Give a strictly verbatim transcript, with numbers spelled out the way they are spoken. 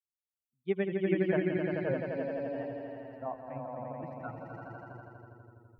Give it a few seconds to start painting this stuff.